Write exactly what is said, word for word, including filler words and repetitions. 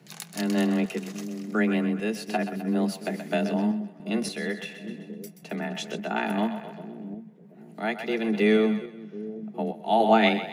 And then we could bring in this type of mil-spec bezel insert to match the dial. Or I could even do oh, all white